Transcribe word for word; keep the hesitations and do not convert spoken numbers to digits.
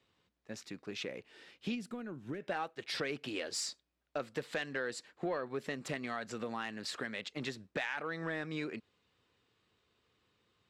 That's too cliche. He's going to rip out the tracheas of defenders who are within ten yards of the line of scrimmage and just battering ram you. And